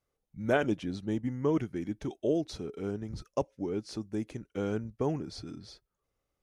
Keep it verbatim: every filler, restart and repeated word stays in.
Managers may be motivated to alter earnings upward so they can earn bonuses.